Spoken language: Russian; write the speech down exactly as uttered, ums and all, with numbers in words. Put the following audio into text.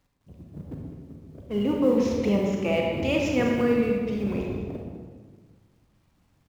Люба Успенская, песня «Мой любимый».